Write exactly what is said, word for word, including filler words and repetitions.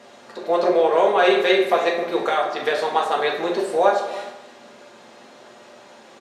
contra o moroma, aí veio fazer com que o carro tivesse um amassamento muito forte.